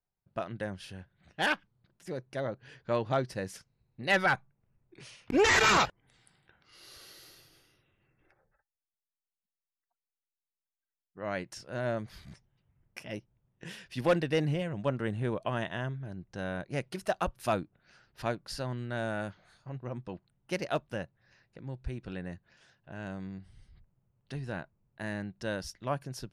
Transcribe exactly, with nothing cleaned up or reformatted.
Button-down shirt. Ah! Go, go, Hotez. Never! Never! Right, um, okay. If you wandered in here and wondering who I am, and uh, yeah, give that upvote, folks, on uh, on Rumble. Get it up there. Get more people in here. Um, do that. And uh, like and subscribe.